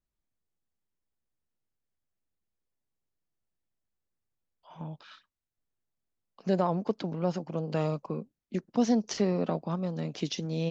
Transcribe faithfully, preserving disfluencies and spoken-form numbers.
어, 근데 나 아무것도 몰라서 그런데 그 육 퍼센트라고 하면은 기준이